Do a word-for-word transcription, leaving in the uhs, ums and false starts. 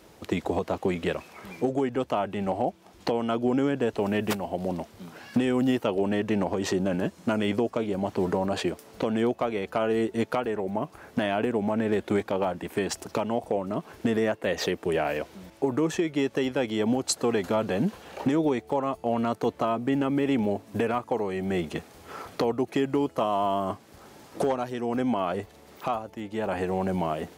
utikuhota kuingira uguo indo ta ndinoho to naguo ni wendetwo ni ndinoho muno ni unyitagwo ni ndinoho ici nene na ni ithukagia matunda onacio to ni ukaga ikariruma na yariruma ni ritwikaga defaced kana ukona ni riate shape yayo undu ucio ingiteithagia multi-story garden ni ugwikora ona tutambi na mirimu ndirakorwo i mingi tondu kindu ta kwarahirwo ni mai haha tingiarahirwo ni mai